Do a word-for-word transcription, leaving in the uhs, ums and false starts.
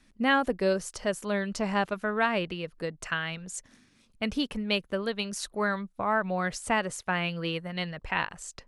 Now the ghost has learned to have a variety of good times, and he can make the living squirm far more satisfyingly than in the past.